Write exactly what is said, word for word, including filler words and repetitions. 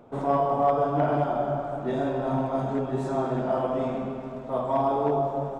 فصار هذا المعنى لأنه مهد اللسان العربي، فقالوا